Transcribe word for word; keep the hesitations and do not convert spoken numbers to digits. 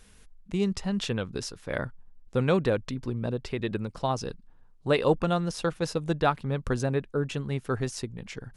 The intention of this affair, though no doubt deeply meditated in the closet, lay open on the surface of the document presented urgently for his signature.